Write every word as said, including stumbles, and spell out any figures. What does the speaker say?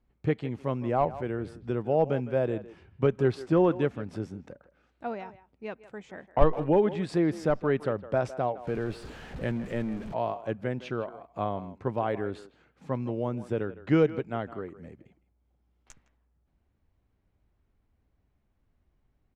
picking from the outfitters that have all been vetted, but there's still a difference, isn't there? Oh, yeah. Yep, for sure. Our, what would you say separates our best outfitters and, and uh, adventure um, providers from the ones that are good but not great, maybe?